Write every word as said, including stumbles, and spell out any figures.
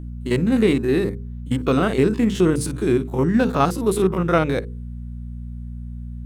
என்னங்க இது, இப்பெல்லாம் ஹெல்த் இன்சூரன்ஸுக்கு கொள்ள காசு வசூல் பண்றாங்க.